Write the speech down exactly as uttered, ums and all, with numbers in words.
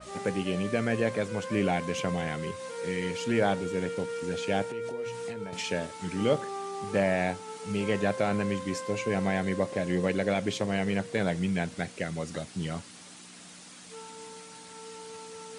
pedig én ide megyek, ez most Lillard és a Miami. És Lillard azért egy top tízes játékos, ennek se örülök, de még egyáltalán nem is biztos, hogy a Miamiba kerül, vagy legalábbis a Miaminak tényleg mindent meg kell mozgatnia.